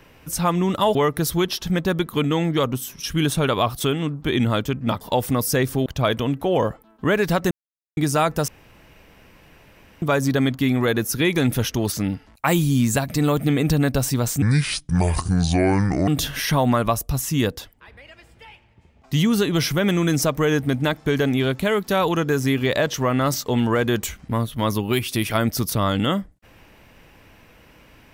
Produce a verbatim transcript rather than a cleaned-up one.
haben nun auch Work geswitcht mit der Begründung, ja, das Spiel ist halt ab achtzehn und beinhaltet nackt offener Safe-Hochtheit und Gore. Reddit hat den gesagt, dass weil sie damit gegen Reddits Regeln verstoßen. Ei, sagt den Leuten im Internet, dass sie was nicht machen sollen und, und schau mal, was passiert. Die User überschwemmen nun den Subreddit mit Nacktbildern ihrer Charakter oder der Serie Edge Runners, um Reddit mal so richtig heimzuzahlen, ne?